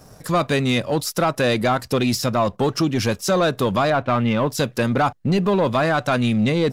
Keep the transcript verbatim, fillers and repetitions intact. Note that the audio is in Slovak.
Prekvapenie od stratéga, ktorý sa dal počuť, že celé to vajatanie od septembra nebolo vajataním nejed